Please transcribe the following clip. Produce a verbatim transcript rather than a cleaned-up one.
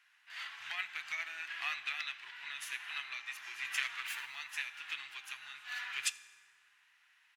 Bani pe care an de an ne propunem să-i punem la dispoziția performanței atât în învățământ cât și